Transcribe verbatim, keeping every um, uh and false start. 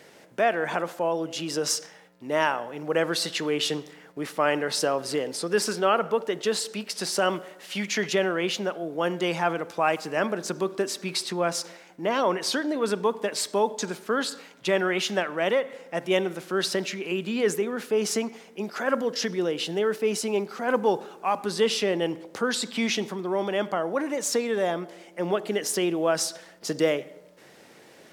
better how to follow Jesus now in whatever situation we find ourselves in. So this is not a book that just speaks to some future generation that will one day have it apply to them, but it's a book that speaks to us now. And it certainly was a book that spoke to the first generation that read it at the end of the first century A D as they were facing incredible tribulation. They were facing incredible opposition and persecution from the Roman Empire. What did it say to them, and what can it say to us today?